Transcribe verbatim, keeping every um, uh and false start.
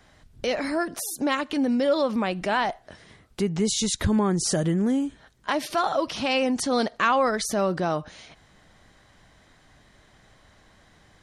It hurt smack in the middle of my gut. Did this just come on suddenly? I felt okay until an hour or so ago.